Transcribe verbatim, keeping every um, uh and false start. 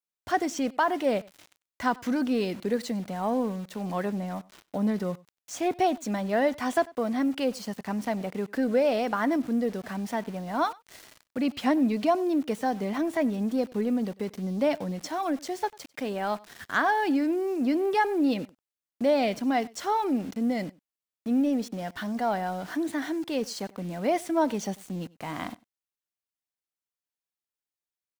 파듯이 빠르게 다 부르기 노력 중인데 어우 좀 어렵네요. 오늘도 실패했지만 열다섯 분 함께 해주셔서 감사합니다. 그리고 그 외에 많은 분들도 감사드리며 우리 변유겸님께서 늘 항상 옌디의 볼륨을 높여 듣는데 오늘 처음으로 출석 체크해요. 아우 윤, 윤겸님 네 정말 처음 듣는 닉네임이시네요. 반가워요. 항상 함께 해주셨군요. 왜 숨어 계셨습니까?